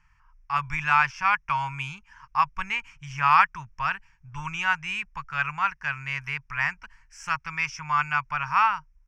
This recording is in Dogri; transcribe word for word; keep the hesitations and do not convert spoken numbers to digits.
अभिलाषा टॉमी अपने याट उप्पर दुनिया दी पकरम करने दे परैंत्त सतमें शमाना पर हा।